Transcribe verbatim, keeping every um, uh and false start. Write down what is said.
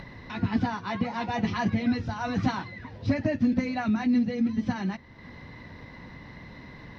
عكاسا عدي أقعد حال كيمس عبسا شتت انتيلا ما نم زي من لسانا